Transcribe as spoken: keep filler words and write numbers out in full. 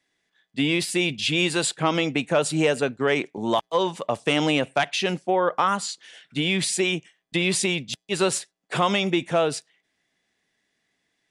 Do you see Jesus coming because he has a great love, a family affection for us? Do you see, do you see Jesus coming because